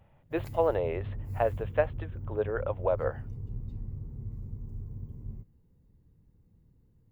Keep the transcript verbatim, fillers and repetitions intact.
This polonaise has the festive glitter of Weber.